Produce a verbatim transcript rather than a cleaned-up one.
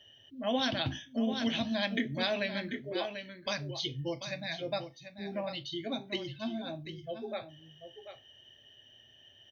เมื่อวานอ่ะกูกูทำงานดึกมากเลยมันดึกมากเลยมึงปั่นเขียนบทใช่ไหมแล้วแบบกูนอนอีกทีก็แบบตีห้าตีแล้วกูแบบ